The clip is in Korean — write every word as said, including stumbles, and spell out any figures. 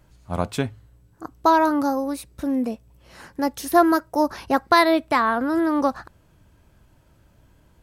알았지? 아빠랑 가고 싶은데 나 주사 맞고 약 바를 때 안 우는 거